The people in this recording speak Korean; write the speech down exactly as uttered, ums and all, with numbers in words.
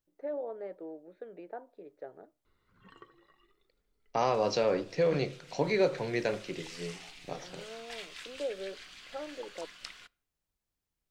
이태원에도 무슨 리단길 있잖아? 아, 맞아. 이태원이, 거기가 경리단 길이지. 맞아. 아, 근데 왜 사람들이 다